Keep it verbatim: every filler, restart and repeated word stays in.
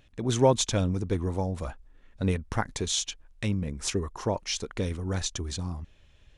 It was Rod's turn with a big revolver, and he had practiced aiming through a crotch that gave a rest to his arm.